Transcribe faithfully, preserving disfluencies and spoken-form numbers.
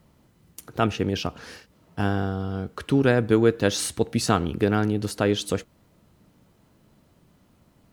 tam się miesza, e, które były też z podpisami. Generalnie dostajesz coś